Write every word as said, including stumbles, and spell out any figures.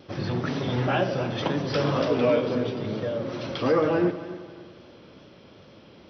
Versucht die Unterstützung.